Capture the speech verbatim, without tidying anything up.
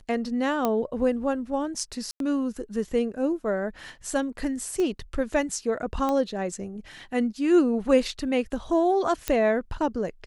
And now, when one wants to smooth the thing over, some conceit prevents your apologizing, and you wish to make the whole affair public.